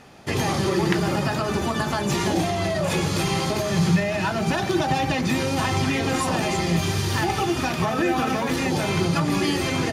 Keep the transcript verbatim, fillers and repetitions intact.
世界のボルトが戦うとこんな感じになる。そうですね。あのザクが大体じゅうはちメートルぐらいですね。もっと難しい。よんメートルぐらい。